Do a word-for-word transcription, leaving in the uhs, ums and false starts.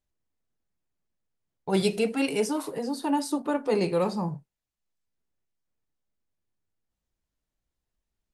Oye, qué pel- eso, eso suena súper peligroso.